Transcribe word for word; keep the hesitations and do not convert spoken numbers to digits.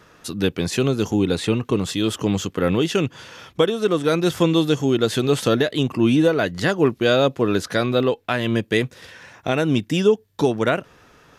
de pensiones de jubilación conocidos como superannuation. Varios de los grandes fondos de jubilación de Australia, incluida la ya golpeada por el escándalo A M P, han admitido cobrar